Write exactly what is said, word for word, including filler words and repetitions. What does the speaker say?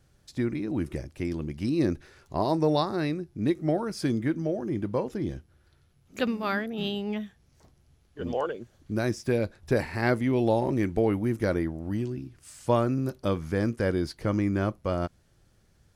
Studio, we've got Kayla McGee, and on the line, Nick Morrison. Good morning to both of you. Good morning. Good morning. Nice to, to have you along, and boy, we've got a really fun event that is coming up uh,